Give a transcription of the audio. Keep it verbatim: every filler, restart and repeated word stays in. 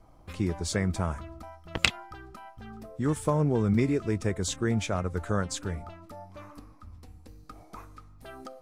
key at the same time. Your phone will immediately take a screenshot of the current screen.